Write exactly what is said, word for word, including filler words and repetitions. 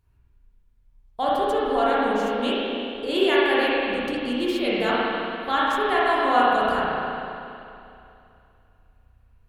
অথচ ভরা মরশুমে এই আকারের দুটি ইলিশের দাম পাঁচশো টাকা হওয়ার কথা।